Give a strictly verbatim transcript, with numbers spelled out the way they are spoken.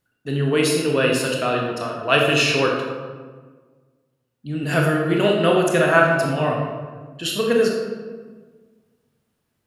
then you're wasting away such valuable time. Life is short. You never, we don't know what's going to happen tomorrow. Just look at this.